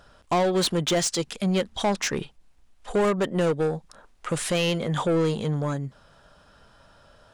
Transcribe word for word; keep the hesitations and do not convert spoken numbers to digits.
All was majestic and yet paltry, poor but noble, profane and holy in one.